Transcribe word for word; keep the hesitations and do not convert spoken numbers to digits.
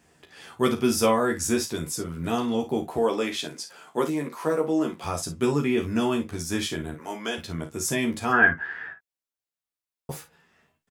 or the bizarre existence of non-local correlations, or the incredible impossibility of knowing position and momentum at the same time.